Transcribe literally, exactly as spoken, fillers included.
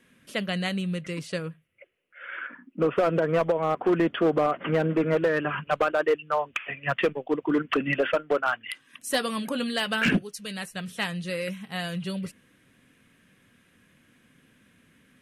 Hlanganani Midday Show. Nosanda ngiyabonga kakhulu ithuba, ngiyanibingelela nabalaleli nonke, ngiyathemba uNkulunkulu unigcinile, sanibonani. Siyabonga mkhulu Mlaba ukuthi ube nathi namhlanje njengoba